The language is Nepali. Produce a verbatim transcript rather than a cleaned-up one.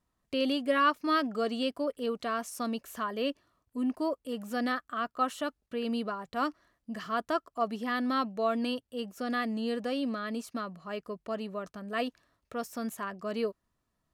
टेलिग्राफमा गरिएको एउटा समीक्षाले उनको एकजना आकर्षक प्रेमीबाट घातक अभियानमा बढ्ने एकजना निर्दयी मानिसमा भएको परिवर्तनलाई प्रशंसा गऱ्यो।